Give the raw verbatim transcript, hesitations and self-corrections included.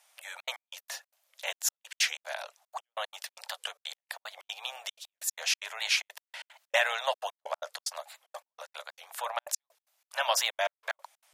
ő mennyit edz lépcsével, ugyanannyit, mint a többiek, vagy még mindig érzi a sérülését. Erről naponta változnak gyakorlatilag az információk. Nem azért, mert